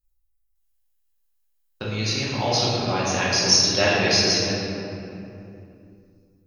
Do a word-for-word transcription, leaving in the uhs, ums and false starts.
The museum also provides access to databases in